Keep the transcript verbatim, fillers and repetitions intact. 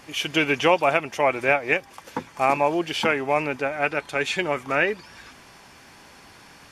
it should do the job. I haven't tried it out yet. Um, I will just show you one ad adaptation I've made.